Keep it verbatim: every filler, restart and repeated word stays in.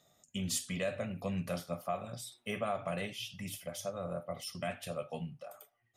Inspirat en contes de fades, Eva apareix disfressada de personatge de conte.